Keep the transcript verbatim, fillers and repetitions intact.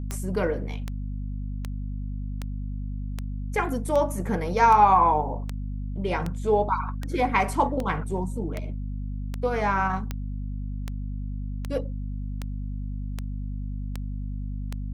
十个人欸，这样子桌子可能要两桌吧，而且还凑不满桌数嘞。对啊，对。